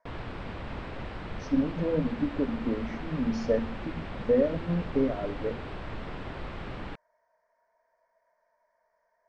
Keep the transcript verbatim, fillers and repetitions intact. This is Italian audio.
Si nutrono di piccoli pesci, insetti, vermi e alghe.